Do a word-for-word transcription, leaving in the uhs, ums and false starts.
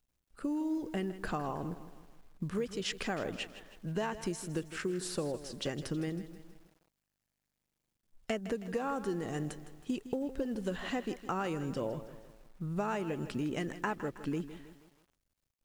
Cool and calm. British courage. That is the true sort, gentlemen. At the garden end, he opened the heavy iron door, violently and abruptly,